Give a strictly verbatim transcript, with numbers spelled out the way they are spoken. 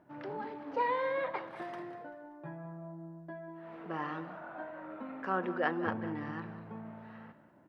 Waca. Bang, kalau dugaan Mak benar,